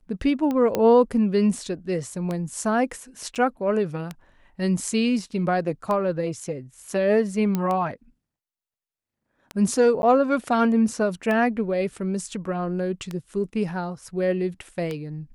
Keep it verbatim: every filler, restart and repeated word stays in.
The people were all convinced at this, and when Sikes struck Oliver and seized him by the collar, they said, "Serves him right." And so Oliver found himself dragged away from Mister Brownlow to the filthy house where lived Fagin.